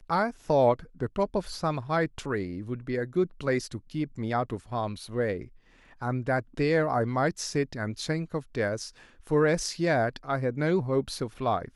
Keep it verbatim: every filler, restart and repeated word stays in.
I thought the top of some high tree would be a good place to keep me out of harm's way, and that there I might sit and think of death, for as yet I had no hopes of life.